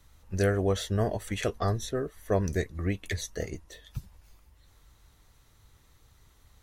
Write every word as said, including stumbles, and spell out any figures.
There was no official answer from the Greek state.